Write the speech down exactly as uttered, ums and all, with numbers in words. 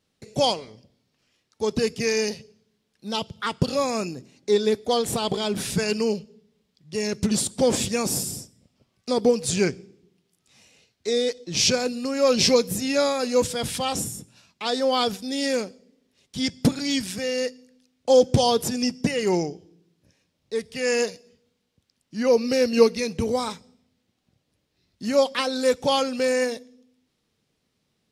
École, côté que n'a apprendre et l'école ça va le faire nous gain plus confiance dans bon Dieu. Et jeunes nous aujourd'hui yo fait face à un avenir qui prive opportunité yo et que yo même yo gen droit yo à l'école mais